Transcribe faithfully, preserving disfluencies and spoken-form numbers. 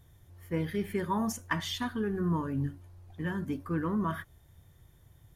fait référence à Charles Le Moyne, l'un des colons marqués.